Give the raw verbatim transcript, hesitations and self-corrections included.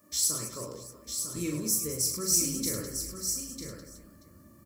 cycle. Use this procedure.